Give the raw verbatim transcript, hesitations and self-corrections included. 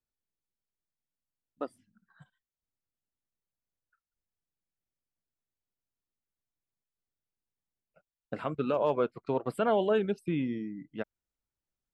بس الحمد لله اه بقت في اكتوبر، بس انا والله نفسي